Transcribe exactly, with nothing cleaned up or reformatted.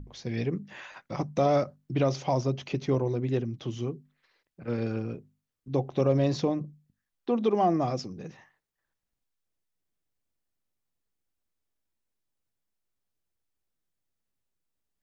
Çok severim. Hatta biraz fazla tüketiyor olabilirim tuzu. Ee, Doktoram en son durdurman lazım dedi.